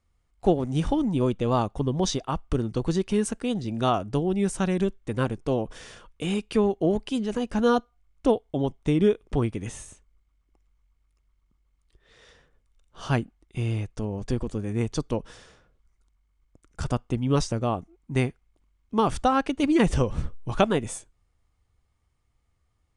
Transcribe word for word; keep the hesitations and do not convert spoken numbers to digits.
こう日本においては、このもし Apple の独自検索エンジンが導入されるってなると影響大きいんじゃないかなと思っているポンユケです。はい、えーとということでね、ちょっと語ってみましたがね、まあ蓋開けてみないと分かんないです。